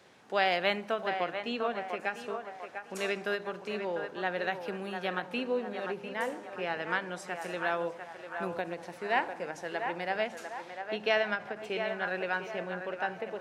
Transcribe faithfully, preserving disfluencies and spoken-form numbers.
pues eventos deportivos, en este caso un evento deportivo, la verdad es que muy llamativo y muy original, que además no se ha celebrado nunca en nuestra ciudad, que va a ser la primera vez, y que además pues tiene una relevancia muy importante, pues